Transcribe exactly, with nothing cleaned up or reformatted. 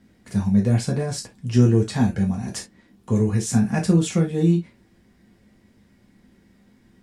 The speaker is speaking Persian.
دهم درصد است جلوتر بماند. گروه صنعت استرالیایی